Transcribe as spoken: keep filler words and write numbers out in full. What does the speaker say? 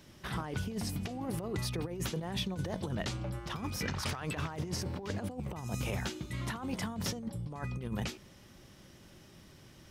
hide his four votes to raise the national debt limit. Thompson's trying to hide his support of Obamacare. Tommy Thompson, Mark Newman.